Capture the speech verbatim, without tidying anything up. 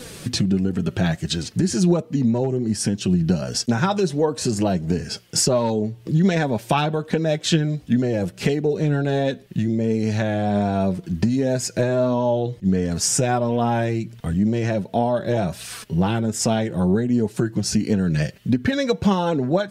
to deliver the packages. This is what the modem essentially does. Now, how this works is like this. So you may have a fiber connection, you may have cable internet, you may have D S L, you may have satellite, or you may have R F, line of sight, or radio frequency internet. Depending upon what